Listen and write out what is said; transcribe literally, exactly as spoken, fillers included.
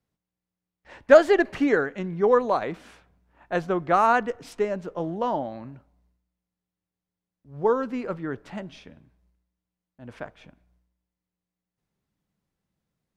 Does it appear in your life as though God stands alone, worthy of your attention and affection?